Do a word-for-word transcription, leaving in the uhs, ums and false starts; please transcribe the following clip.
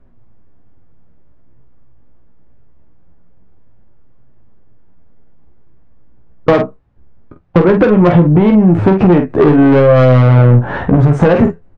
طب طب انت من محبين فكرة ال- المسلسلات